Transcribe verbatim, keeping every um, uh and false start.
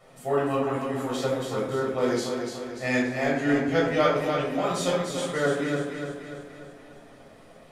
forty-one point three four seconds for third place. And Andrew Pepiot with only one second to spare here.